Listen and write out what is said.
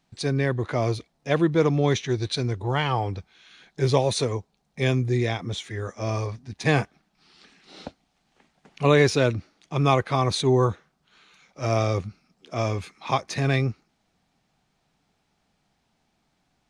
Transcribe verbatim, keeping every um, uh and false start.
It's in there because every bit of moisture that's in the ground is also in the atmosphere of the tent. Like I said, I'm not a connoisseur uh, of hot tenting.